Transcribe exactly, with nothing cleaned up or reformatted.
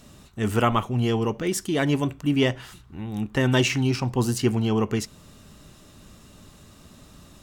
w ramach Unii Europejskiej, a niewątpliwie tę najsilniejszą pozycję w Unii Europejskiej